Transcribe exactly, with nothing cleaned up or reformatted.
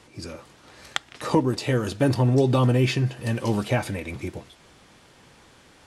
He's a Cobra terrorist bent on world domination and over-caffeinating people.